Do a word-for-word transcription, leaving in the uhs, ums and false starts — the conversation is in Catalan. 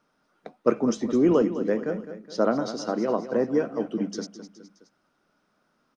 Per constituir la hipoteca serà necessària la prèvia autorització.